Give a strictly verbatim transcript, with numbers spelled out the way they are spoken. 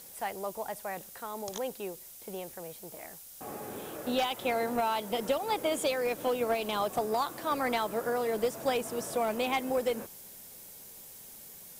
site, local S Y R dot com, will link you to the information there. Yeah, Karen, Rod, don't let this area fool you right now. It's a lot calmer now, but earlier this place was stormed. They had more than